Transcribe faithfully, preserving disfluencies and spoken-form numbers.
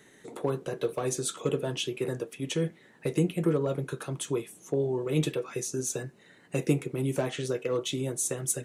support that devices could eventually get in the future, I think Android eleven could come to a full range of devices, and I think manufacturers like L G and Samsung